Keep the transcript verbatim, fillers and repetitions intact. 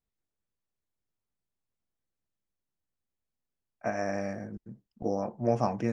呃，我模仿变